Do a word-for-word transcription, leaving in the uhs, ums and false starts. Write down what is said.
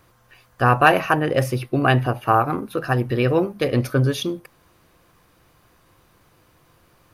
Dabei handelt es sich um ein Verfahren zur Kalibrierung der intrinsischen